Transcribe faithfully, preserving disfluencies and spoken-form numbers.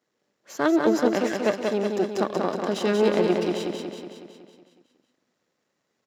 Some also expect him to talk about tertiary education.